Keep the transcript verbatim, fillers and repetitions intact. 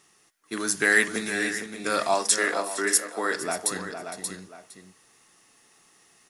He was buried beneath the altar of First Port Lataum.